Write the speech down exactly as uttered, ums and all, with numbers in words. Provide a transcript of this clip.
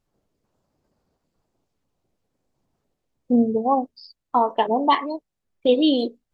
Ừ, đúng rồi. Ờ, cảm ơn bạn nhé. Thế thì